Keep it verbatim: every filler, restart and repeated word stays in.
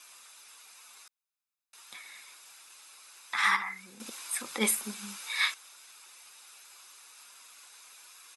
はい、そうですね。